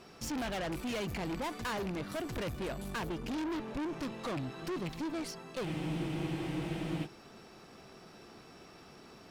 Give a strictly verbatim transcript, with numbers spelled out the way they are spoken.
Máxima garantía y calidad al mejor precio. aviclima punto com. Tú decides el...